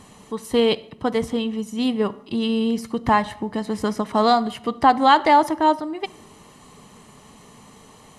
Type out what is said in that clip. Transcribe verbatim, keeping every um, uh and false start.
você poder ser invisível e escutar, tipo, o que as pessoas estão falando, tipo, tá do lado dela, só que elas não me veem.